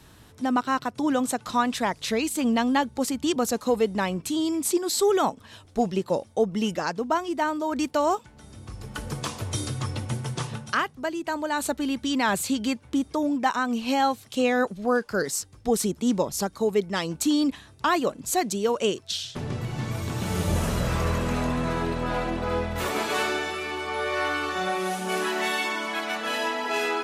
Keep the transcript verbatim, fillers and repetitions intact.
na makakatulong sa contract tracing ng nagpositibo sa COVID nineteen sinusulong. Publiko, obligado bang i-download ito? At balita mula sa Pilipinas, higit pitong daang healthcare workers positibo sa COVID nineteen ayon sa D O H.